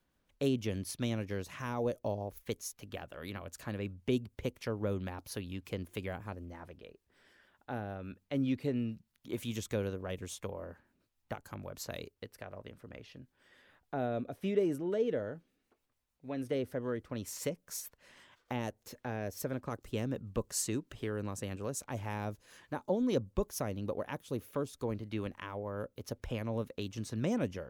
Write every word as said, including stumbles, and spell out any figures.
agents, managers, how it all fits together. You know, it's kind of a big picture roadmap so you can figure out how to navigate. Um, and you can, if you just go to the writers store dot com website, it's got all the information. Um, a few days later, Wednesday, February twenty-sixth, at uh, seven o'clock p.m. at Book Soup here in Los Angeles, I have not only a book signing, but we're actually first going to do an hour. It's a panel of agents and managers.